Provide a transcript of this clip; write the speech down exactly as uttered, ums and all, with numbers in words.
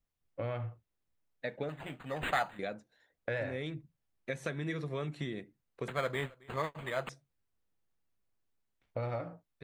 Ah, É quando tu não sabe, tá ligado? Que é. nem essa mina que eu tô falando que, pô, parabéns, não, tá ligado? Aham.